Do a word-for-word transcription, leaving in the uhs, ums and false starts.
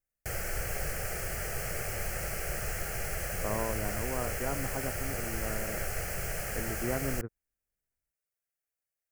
اه يعني هو دي اهم حاجه عشان ال- اللي بيعمل